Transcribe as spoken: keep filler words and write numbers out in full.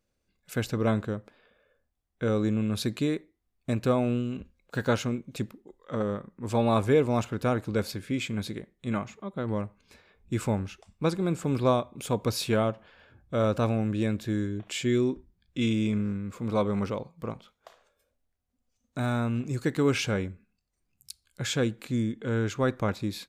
festa branca ali no não sei quê, então o que é que acham, tipo, uh, vão lá ver, vão lá espreitar, aquilo deve ser fixe e não sei o quê. E nós, ok, bora. E fomos. Basicamente fomos lá só passear, uh, estava um ambiente chill e um, fomos lá ver uma jola, pronto. Um, e o que é que eu achei? Achei que as white parties